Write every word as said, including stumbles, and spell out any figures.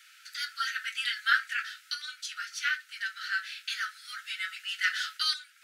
Usted puede repetir el mantra Om Shiva Shakti Namaha, el amor viene a mi vida. Om